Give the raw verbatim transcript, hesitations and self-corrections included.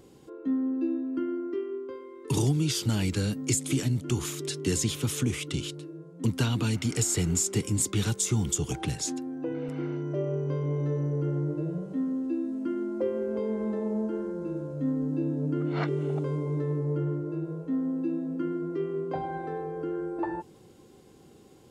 Romy Schneider ist wie ein Duft, der sich verflüchtigt und dabei die Essenz der Inspiration zurücklässt.